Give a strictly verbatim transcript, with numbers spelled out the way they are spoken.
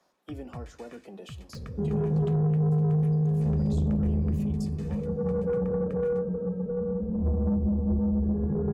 Even harsh weather conditions do not determine performing supreme feats in water.